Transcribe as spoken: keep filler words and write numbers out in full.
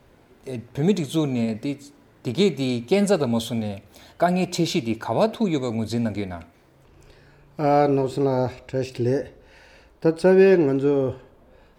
permitting zone di dige di kenza da mosune kange cheshi di khawathu yoba ngujin nagena a nosna test le tatsawe nganjo